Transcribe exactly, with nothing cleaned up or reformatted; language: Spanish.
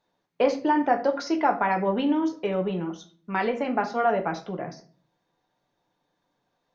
Es planta tóxica para bovinos e ovinos, maleza invasora de pasturas.